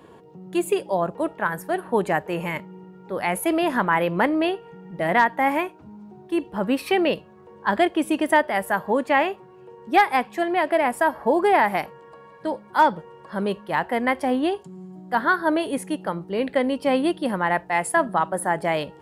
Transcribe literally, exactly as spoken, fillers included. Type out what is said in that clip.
किसी और को ट्रांसफर हो जाते हैं। तो ऐसे में हमारे मन में डर आता है कि भविष्य में अगर किसी के साथ ऐसा हो जाए या एक्चुअल में अगर ऐसा हो गया है तो अब हमें क्या करना चाहिए, कहाँ हमें इसकी कंप्लेंट करनी चाहिए कि हमारा पैसा वापस आ जाए।